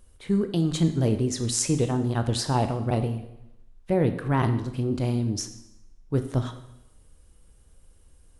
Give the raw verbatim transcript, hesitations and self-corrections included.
Two ancient ladies were seated on the other side already, very grand-looking dames, with the